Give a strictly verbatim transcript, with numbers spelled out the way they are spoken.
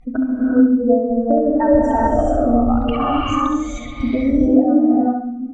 to conclude the third episode of the podcast. Today, um,